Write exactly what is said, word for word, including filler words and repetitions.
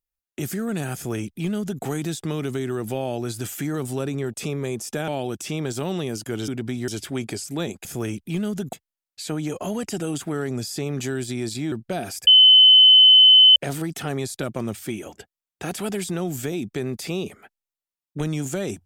If you're an athlete, you know the greatest motivator of all is the fear of letting your teammates down. A team is only as good as to be its weakest link. Athlete, you know the... So you owe it to those wearing the same jersey as you your best every time you step on the field. That's why there's no vape in team. When you vape,